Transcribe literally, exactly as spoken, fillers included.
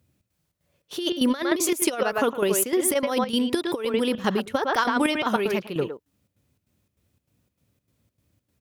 সি ইমান বেছি চিঞৰ বাখৰ কৰিছিল যে মই দিনটোত কৰিম বুলি ভাবি থোৱা কামবোৰেই পাহৰি থাকিলোঁ।